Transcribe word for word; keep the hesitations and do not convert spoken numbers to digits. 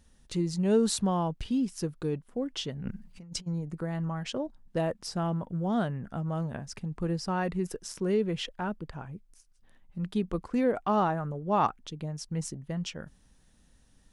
"'Tis no small piece of good fortune," continued the Grand Marshal, "that some one among us can put aside his slavish appetites and keep a clear eye on the watch against misadventure."